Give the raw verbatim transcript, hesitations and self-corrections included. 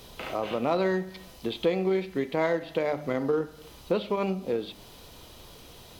of another distinguished retired staff member. This one is